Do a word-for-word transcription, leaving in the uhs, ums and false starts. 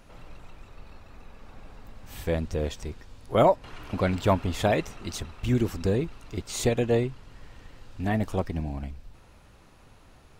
Fantastic. Well, I'm gonna jump inside. It's a beautiful day. It's Saturday, nine o'clock in the morning.